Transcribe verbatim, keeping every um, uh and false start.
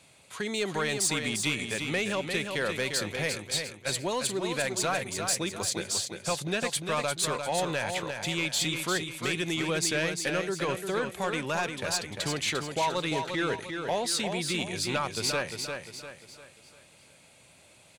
Premium brand C B D that may help take care of aches and pains, as well as relieve anxiety and sleeplessness. Healthnetics products are all natural, T H C-free, made in the U S A, and undergo third-party lab testing to ensure quality and purity. All C B D is not the same.